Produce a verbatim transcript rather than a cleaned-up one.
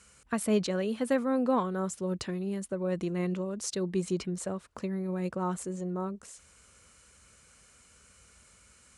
"I say, Jelly, has everyone gone?" asked Lord Tony as the worthy landlord still busied himself clearing away glasses and mugs.